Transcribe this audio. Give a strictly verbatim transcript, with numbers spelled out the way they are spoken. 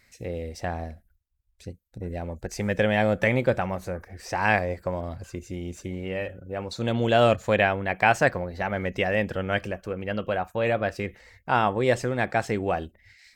Sí, ya, sí, digamos, sin meterme en algo técnico, estamos, eh, ya es como, si, si, si, eh, digamos, un emulador fuera una casa, es como que ya me metí adentro, no es que la estuve mirando por afuera para decir, ah, voy a hacer una casa igual.